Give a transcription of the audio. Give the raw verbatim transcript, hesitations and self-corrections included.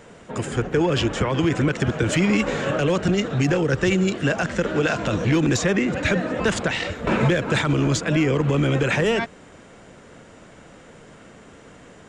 وقف التواجد في عضوية المكتب التنفيذي الوطني بدورتين لا أكثر ولا أقل. اليوم الناس هذه تحب تفتح باب تحمل المسؤولية وربما مدى الحياة.